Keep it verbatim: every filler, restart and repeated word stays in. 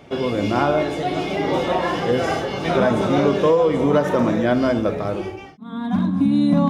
De nada, es tranquilo todo y dura hasta mañana en la tarde.